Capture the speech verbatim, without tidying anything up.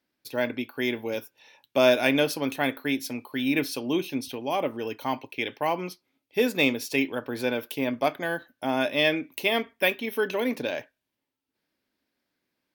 trying to be creative with. But I know someone trying to create some creative solutions to a lot of really complicated problems. His name is State Representative Cam Buckner. Uh, and Cam, thank you for joining today.